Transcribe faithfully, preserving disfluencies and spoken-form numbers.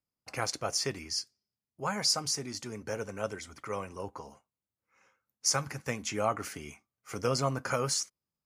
Podcast about cities. Why are some cities doing better than others with growing local? Some can thank geography. For those on the coast,